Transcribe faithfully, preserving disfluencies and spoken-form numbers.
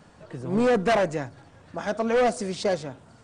مية درجة ما حيطلعوها هسه في الشاشة.